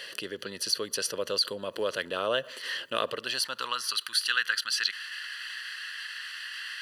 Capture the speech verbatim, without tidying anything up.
vyplnit si svoji cestovatelskou mapu a tak dále. No a protože jsme tohle spustili, tak jsme si říkali,